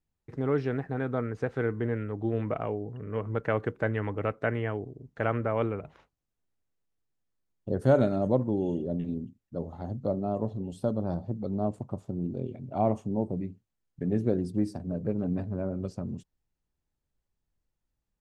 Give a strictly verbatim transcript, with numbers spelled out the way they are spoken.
التكنولوجيا ان احنا نقدر نسافر بين النجوم بقى ونروح بكواكب تانية ومجرات تانية والكلام ده ولا لا؟ هي فعلا انا برضو يعني لو هحب ان انا اروح المستقبل هحب ان انا افكر في ال- يعني اعرف النقطه دي. بالنسبه للسبيس احنا قدرنا ان احنا نعمل مثلا